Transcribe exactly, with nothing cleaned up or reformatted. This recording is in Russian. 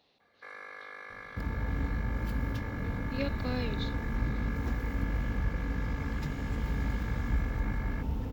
Я каюсь.